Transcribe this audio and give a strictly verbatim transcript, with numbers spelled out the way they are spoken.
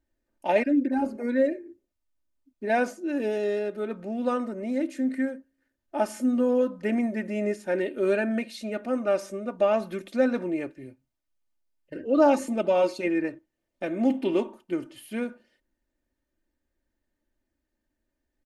Iron biraz böyle biraz e, böyle buğulandı. Niye? Çünkü aslında o demin dediğiniz hani öğrenmek için yapan da aslında bazı dürtülerle bunu yapıyor. Yani o da aslında bazı şeyleri yani mutluluk dürtüsü.